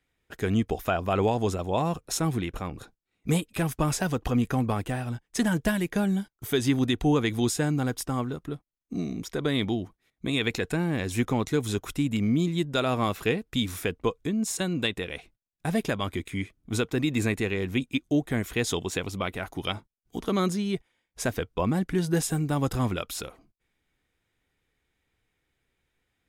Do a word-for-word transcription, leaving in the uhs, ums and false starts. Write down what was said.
reconnu pour faire valoir vos avoirs sans vous les prendre. Mais quand vous pensez à votre premier compte bancaire, tu sais, dans le temps à l'école, là, vous faisiez vos dépôts avec vos scènes dans la petite enveloppe. Là. Hum, c'était bien beau. Mais avec le temps, ce vieux compte-là vous a coûté des milliers de dollars en frais, puis vous ne faites pas une scène d'intérêt. Avec la Banque Q, vous obtenez des intérêts élevés et aucun frais sur vos services bancaires courants. Autrement dit, ça fait pas mal plus de scènes dans votre enveloppe, ça.